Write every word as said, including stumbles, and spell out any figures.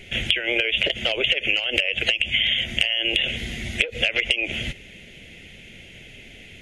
during those ten, no, we stayed for nine days, I think, and yep, everything